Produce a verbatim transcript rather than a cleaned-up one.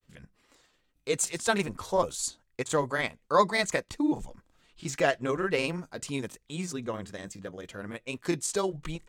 even. It's it's not even close. It's Earl Grant. Earl Grant's got two of them. He's got Notre Dame, a team that's easily going to the N C double A tournament and could still beat